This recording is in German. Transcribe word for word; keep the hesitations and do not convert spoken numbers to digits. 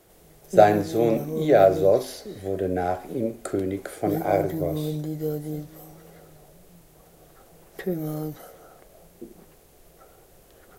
Sein Sohn Iasos wurde nach ihm König von Argos.